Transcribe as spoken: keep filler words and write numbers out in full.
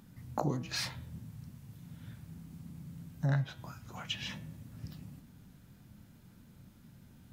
Gorgeous. Absolutely gorgeous.